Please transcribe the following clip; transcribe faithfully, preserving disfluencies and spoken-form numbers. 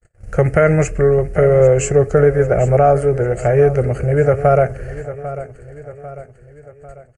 کمپاین موږ په شروع کړی دی د امراضو د وقایې د مخنیوي لپاره